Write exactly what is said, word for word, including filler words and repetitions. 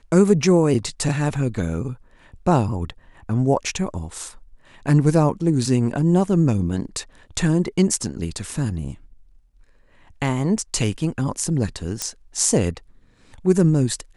overjoyed to have her go, bowed and watched her off, and without losing another moment turned instantly to Fanny, and, taking out some letters, said, with a most